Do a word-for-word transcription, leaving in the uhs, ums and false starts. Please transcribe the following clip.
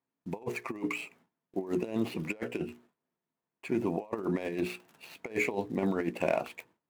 Both groups were then subjected to the water maze spatial memory task.